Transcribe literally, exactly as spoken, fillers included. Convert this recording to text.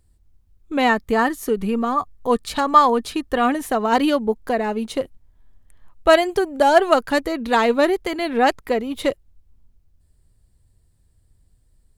મેં અત્યાર સુધીમાં ઓછામાં ઓછી ત્રણ સવારીઓ બુક કરાવી છે, પરંતુ દર વખતે ડ્રાઈવરે તેને રદ કરી છે.